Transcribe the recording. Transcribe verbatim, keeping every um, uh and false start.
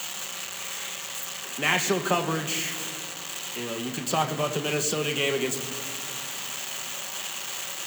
national coverage. You know, you can talk about the Minnesota game against